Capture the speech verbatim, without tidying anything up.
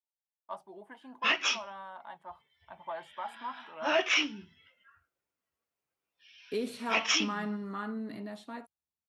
Aus beruflichen Gründen Hatzi. oder einfach, einfach weil es Spaß macht? Oder? Hatzi. Ich habe meinen Mann in der Schweiz